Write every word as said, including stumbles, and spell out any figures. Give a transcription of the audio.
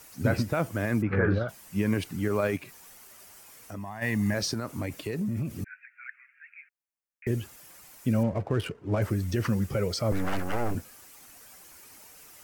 that's tough, man, because yeah, yeah. you understand, you're like, am I messing up my kid? Mm-hmm. That's exactly what I'm thinking. Kid, you know, of course, life was different. We played outside. We ran around.